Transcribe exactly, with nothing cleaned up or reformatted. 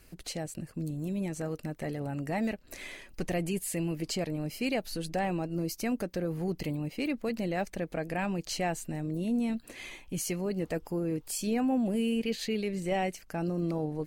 частных мнений. Меня зовут Наталья Лангамер. По традиции мы в вечернем эфире обсуждаем одну из тем, которую в утреннем эфире подняли авторы программы «Частное мнение». И сегодня такую тему мы решили взять в канун Нового